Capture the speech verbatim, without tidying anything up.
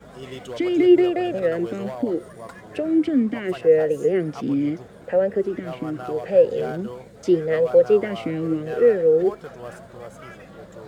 这一例的病人包括中正大学李亮杰、台湾科技大学胡佩莹、济南国际大学王月如。